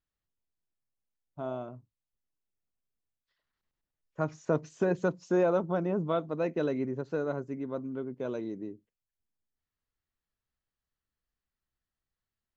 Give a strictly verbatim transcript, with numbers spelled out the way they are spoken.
हाँ। सब सबसे सबसे ज्यादा फनीस्ट बात पता है क्या लगी थी? सबसे ज्यादा हंसी की बात मेरे को क्या लगी थी?